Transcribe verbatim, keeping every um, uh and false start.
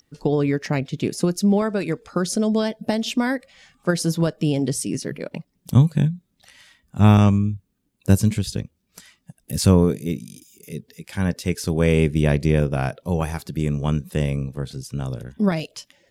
goal you're trying to do. So it's more about your personal benchmark versus what the indices are doing. Okay. Um, that's interesting. So it, it, it kind of takes away the idea that, oh, I have to be in one thing versus another. Right.